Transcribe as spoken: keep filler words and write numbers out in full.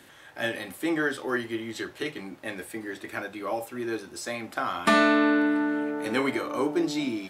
and, and fingers, or you could use your pick and, and the fingers to kind of do all three of those at the same time. And then we go open G,